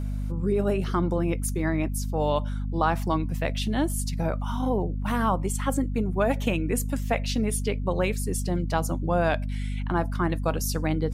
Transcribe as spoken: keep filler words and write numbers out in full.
really humbling experience for lifelong perfectionists to go, oh, wow, this hasn't been working. This perfectionistic belief system doesn't work. And I've kind of got to surrender